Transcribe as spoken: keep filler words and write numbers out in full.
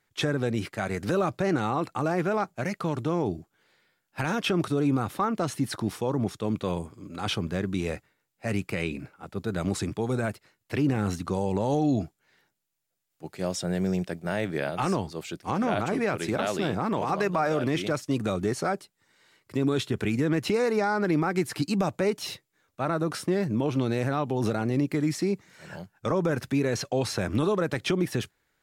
červených kariet, veľa penált, ale aj veľa rekordov. Hráčom, ktorý má fantastickú formu v tomto našom derby, je Harry Kane. A to teda musím povedať, trinásť gólov. Pokiaľ sa nemýlim, tak najviac ano, zo všetkých ano, hráčov, najviac, ktorí jasné, hrali. Áno, Adebayor, nešťastník, dal desať. K nemu ešte prídeme. Thierry Henry, magicky, iba päť. Paradoxne, možno nehral, bol zranený kedysi. Ano. Robert Pires, osem. No dobre, tak čo mi chceš